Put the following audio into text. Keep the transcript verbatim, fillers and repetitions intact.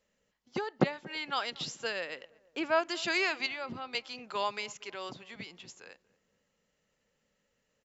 You're definitely not interested. If I were to show you a video of her making gourmet Skittles, would you be interested?